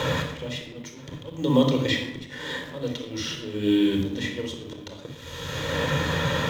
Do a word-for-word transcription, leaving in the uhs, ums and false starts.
w czasie meczu. No ma trochę się być, ale to już yy, będę siedział sobie po dachy.